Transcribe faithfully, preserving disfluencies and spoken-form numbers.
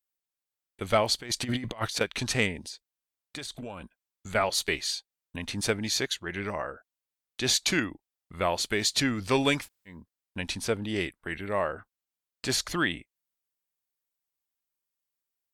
The Valspace D V D box set contains Disc one, Valspace, nineteen seventy-six, rated R. Disc two, Valspace two, The Link Thing, nineteen seventy-eight, rated R. Disc three,